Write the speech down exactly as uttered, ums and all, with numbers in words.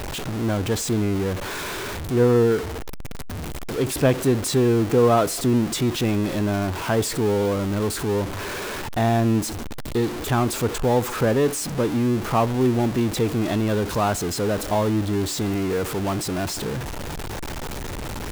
no, just senior year. You're expected to go out student teaching in a high school or a middle school, and it counts for twelve credits, but you probably won't be taking any other classes, so that's all you do senior year for one semester.